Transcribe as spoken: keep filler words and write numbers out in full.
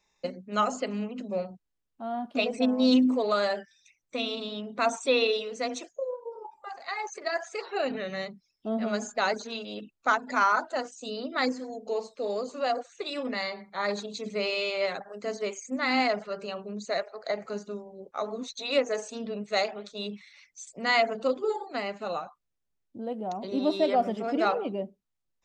Nossa, é muito bom. Ah, que Tem legal. vinícola, tem passeios, é tipo uma é cidade serrana, né? É uma Uhum. cidade pacata, assim, mas o gostoso é o frio, né? A gente vê muitas vezes neva, tem algumas épo- épocas do, alguns dias, assim, do inverno que neva, todo ano neva lá. Legal. E você E é gosta muito de frio, legal. amiga?